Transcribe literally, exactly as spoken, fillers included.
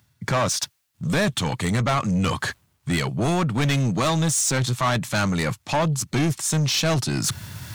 podcast. They're talking about Nook, the award-winning wellness-certified family of pods, booths and shelters